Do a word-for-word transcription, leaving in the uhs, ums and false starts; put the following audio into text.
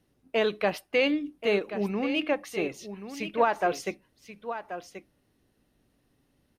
El castell té un únic accés, situat al sector